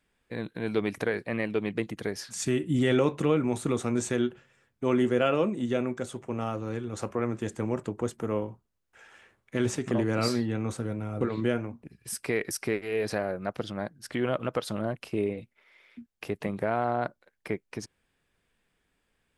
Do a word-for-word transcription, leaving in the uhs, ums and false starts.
en, en el dos mil tres, en el dos mil veintitrés. Sí, y el otro, el monstruo de los Andes, él lo liberaron y ya nunca supo nada de él. O sea, probablemente ya esté muerto, pues, pero él es el que No, liberaron y pues, ya no sabía nada colombiano. es que, es que, o sea, una persona, es que una, una persona que, que tenga, que, que